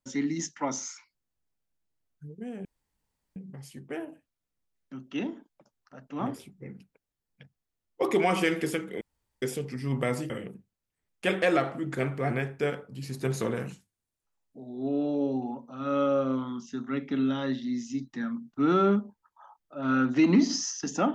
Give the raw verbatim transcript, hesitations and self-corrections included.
c'est Lise Plus. Ouais. Ben, super. Ok. À toi. Ben, super. Ok, moi j'ai une question, une question toujours basique. Quelle est la plus grande planète du système solaire? Oh, euh, c'est vrai que là, j'hésite un peu. Euh, Vénus, c'est ça?